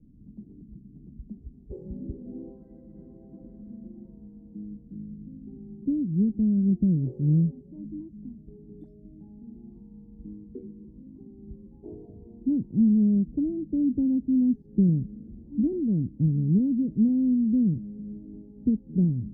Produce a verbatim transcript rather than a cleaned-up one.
牛タンあげたいですね。まあ、あのコメントいただきまして、どんどんあの農場農園で取った